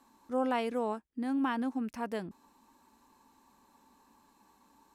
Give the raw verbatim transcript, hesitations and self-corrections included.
रलाय र' नों मानो हमथादों.